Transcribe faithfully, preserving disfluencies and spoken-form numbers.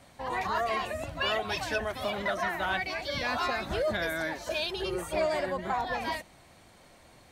Bro, make sure my phone doesn't die. Gotcha. Okay. Relatable problems.